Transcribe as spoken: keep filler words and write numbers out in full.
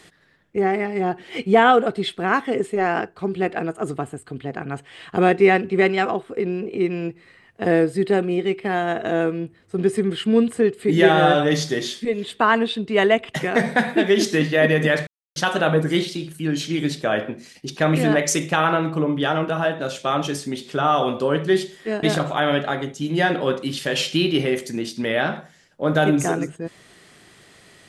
Ja, ja, ja. Ja, und auch die Sprache ist ja komplett anders. Also was ist komplett anders? Aber die, die werden ja auch in, in äh, Südamerika ähm, so ein bisschen beschmunzelt für Ja, ihre, für richtig. den spanischen Dialekt, gell? Richtig, ja, der, der, ich hatte damit richtig viele Schwierigkeiten. Ich kann mich mit Ja, Mexikanern, Kolumbianern unterhalten, das Spanische ist für mich klar und deutlich. ja, Ich auf ja. einmal mit Argentiniern und ich verstehe die Hälfte nicht mehr. Und dann Geht gar nichts mehr.